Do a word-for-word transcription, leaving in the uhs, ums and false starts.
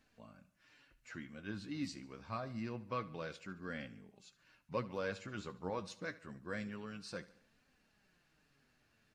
line. Treatment is easy with high-yield Bug Blaster granules. Bug Blaster is a broad-spectrum granular insecticide.